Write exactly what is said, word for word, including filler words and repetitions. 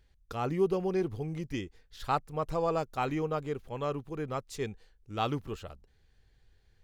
কালীয়দমনের ভঙ্গিতে সাত মাথাওয়ালা কালীয় নাগের ফণার উপরে নাচছেন লালুপ্রসাদ।